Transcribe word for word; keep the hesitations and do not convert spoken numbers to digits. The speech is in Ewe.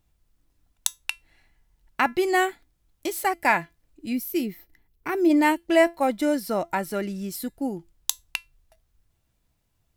Abina, Isaka, Yusif, Amina kple Kodzo zɔ azɔli yi suku.